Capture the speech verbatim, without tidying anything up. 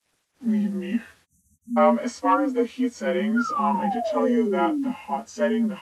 Um, as far as the heat settings, um, I did tell you that the hot setting, the